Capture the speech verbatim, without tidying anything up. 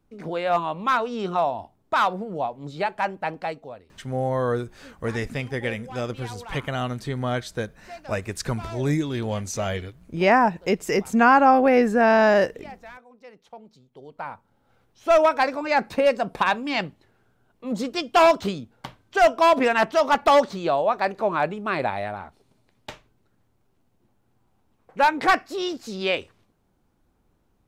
会哦，贸易吼。 more, or they think they're getting the other person's picking on them too much. That like it's completely one-sided. Yeah, it's it's not always. Uh... 所以我跟你讲要贴着盘面，唔是伫赌气做股票啦，做甲赌气哦。我跟你讲啊，你莫来啊啦，人较积极诶。